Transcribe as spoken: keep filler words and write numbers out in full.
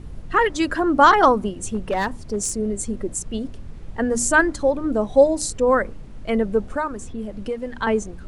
"How did you come by all these?" he gasped as soon as he could speak, and the son told him the whole story, and of the promise he had given Eisenkopf.